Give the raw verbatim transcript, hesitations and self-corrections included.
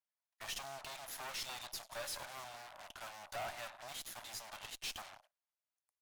Wir stimmen gegen Vorschläge zu Preiserhöhungen und können daher nicht für diesen Bericht stimmen.